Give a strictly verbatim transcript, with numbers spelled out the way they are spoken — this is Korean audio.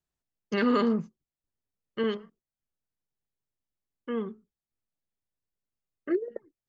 응, 응, 응.